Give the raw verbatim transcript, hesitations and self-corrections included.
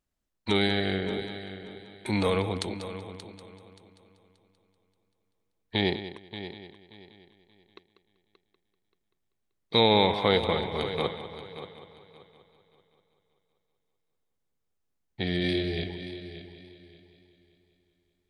えー、なるほど。ええ。ああ、はいはいはいはい。ええ。